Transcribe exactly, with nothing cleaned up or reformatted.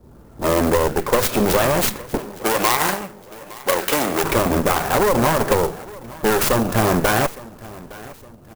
And uh, the question was asked, who am I? Well, King would come and die. I wrote an article here some time back